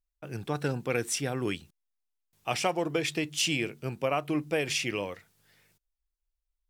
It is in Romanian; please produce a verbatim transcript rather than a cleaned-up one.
în toată împărăția lui. Așa vorbește Cir, împăratul perșilor.